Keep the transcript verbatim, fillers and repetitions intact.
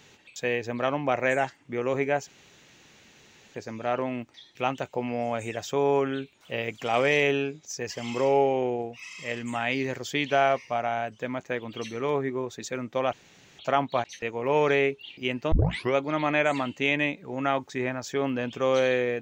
Se sembraron barreras biológicas, se sembraron plantas como el girasol, el clavel, se sembró el maíz de rosita para el tema este de control biológico, se hicieron todas las trampas de colores y entonces de alguna manera mantiene una oxigenación dentro de